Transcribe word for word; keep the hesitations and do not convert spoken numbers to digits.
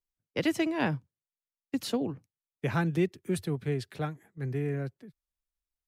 Ja, det tænker jeg. Lidt sol. Det har en lidt østeuropæisk klang, men det er